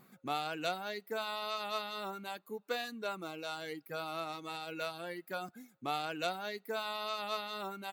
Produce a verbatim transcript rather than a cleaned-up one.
Malaika, nakupenda malaika, malaika, malaika,